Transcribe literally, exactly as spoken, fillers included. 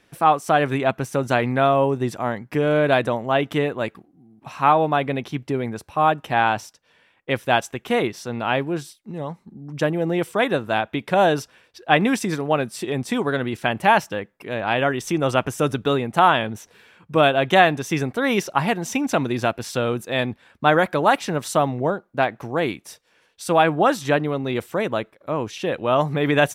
If outside of the episodes I know these aren't good, I don't like it, like, how am I going to keep doing this podcast if that's the case? And I was, you know, genuinely afraid of that because I knew season one and two, and two were going to be fantastic. I'd already seen those episodes a billion times. But again, to season three, I hadn't seen some of these episodes, and my recollection of some weren't that great. So I was genuinely afraid, like, oh shit, well, maybe that's